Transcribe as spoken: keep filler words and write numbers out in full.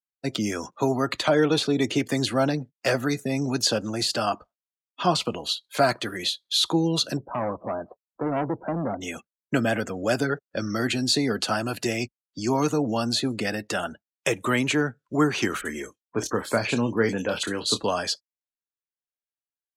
like you, who work tirelessly to keep things running, everything would suddenly stop. Hospitals, factories, schools, and power plants, they all depend on you. No matter the weather, emergency, or time of day, you're the ones who get it done. At Grainger, we're here for you with professional-grade industrial supplies.